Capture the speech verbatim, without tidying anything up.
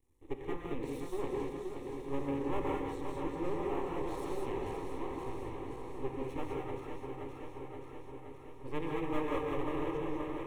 The company remain lovers with no lives. With each other. Does anyone know what